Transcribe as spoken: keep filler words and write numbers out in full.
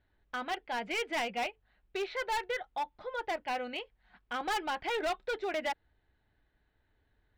আমার কাজের জায়গায় পেশাদারদের অক্ষমতার কারণে আমার মাথায় রক্ত চড়ে যায়।